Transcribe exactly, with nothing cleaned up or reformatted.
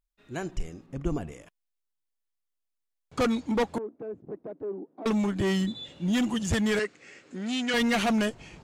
L'antenne hebdomadaire. kon mbokk téléspectateur Al Mouridiyyine ni ngeen ko gisee nii rek ñii ñooy nga xam ne